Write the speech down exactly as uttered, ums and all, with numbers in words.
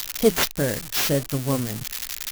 "Pittsburgh," said the woman.